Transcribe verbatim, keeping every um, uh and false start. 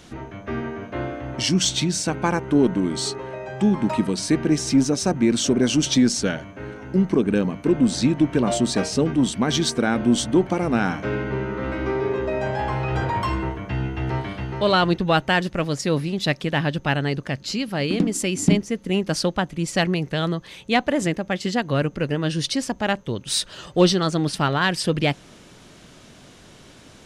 Justiça para Todos. Tudo o que você precisa saber sobre a justiça. Um programa produzido pela Associação dos Magistrados do Paraná. Olá, muito boa tarde para você, ouvinte aqui da Rádio Paraná Educativa, M seiscentos e trinta. Sou Patrícia Armentano e apresento a partir de agora o programa Justiça para Todos. Hoje nós vamos falar sobre a